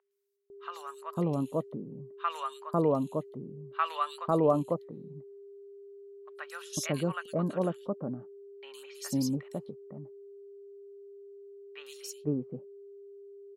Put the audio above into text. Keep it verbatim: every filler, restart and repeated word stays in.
Haluan kotiin. Haluan kotiin. Haluan kotiin. Mutta jos, Mutta en, jos ole en ole kotona, niin missä, niin missä sitten? Viisi. Viisi.